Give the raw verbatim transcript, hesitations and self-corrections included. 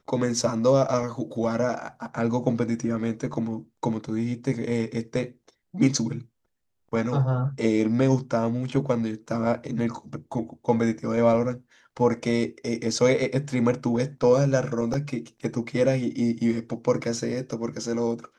comenzando a, a ju- jugar a, a algo competitivamente, como, como tú dijiste, eh, este Mixwell. Bueno, Ajá. él me gustaba mucho cuando yo estaba en el comp- co- competitivo de Valorant, porque eh, eso es es streamer, tú ves todas las rondas que, que tú quieras y, y, y ves po- por qué hace esto, por qué hace lo otro.